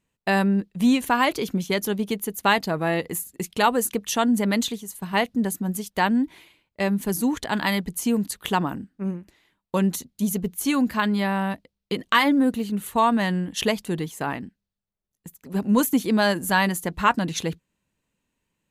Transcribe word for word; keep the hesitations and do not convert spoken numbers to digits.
ähm, wie verhalte ich mich jetzt oder wie geht es jetzt weiter? Weil es, ich glaube, es gibt schon ein sehr menschliches Verhalten, dass man sich dann ähm, versucht, an eine Beziehung zu klammern. Mhm. Und diese Beziehung kann ja in allen möglichen Formen schlecht für dich sein. Es muss nicht immer sein, dass der Partner dich schlecht